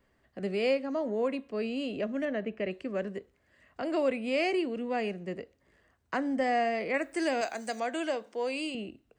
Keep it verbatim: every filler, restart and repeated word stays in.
அது வேகமாக ஓடி போய் யமுனா நதிக்கரைக்கு வருது. அங்கே ஒரு ஏரி உருவாயிருந்தது. அந்த இடத்துல அந்த மடுவில் போய்